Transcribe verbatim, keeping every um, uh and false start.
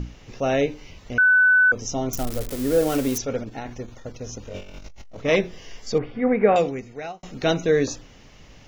play and what the song sounds like, but you really want to be sort of an active participant. Okay? So here we go with Ralph Gunther's